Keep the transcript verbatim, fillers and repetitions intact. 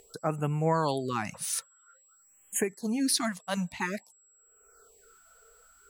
of the moral life. So can you sort of unpack